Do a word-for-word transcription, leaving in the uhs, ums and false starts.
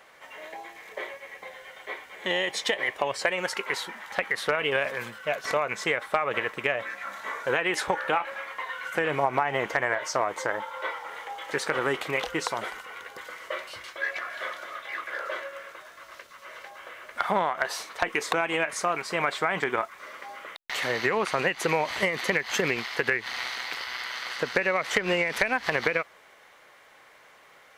Yeah, it's gently pulsating. Let's get this, take this radio out and outside and see how far we get it to go. So that is hooked up to my main antenna outside, so just got to reconnect this one. Alright, let's take this radio outside and see how much range we got. Okay, we also need some more antenna trimming to do. The better I trim the antenna and the better